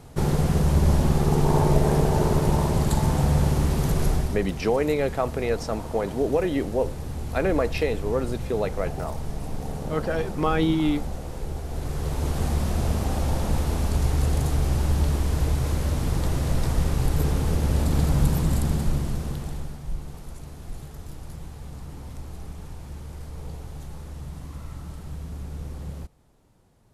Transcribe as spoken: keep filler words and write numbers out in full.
Maybe joining a company at some point. What, what are you, what, I know it might change, but what does it feel like right now? Okay, my...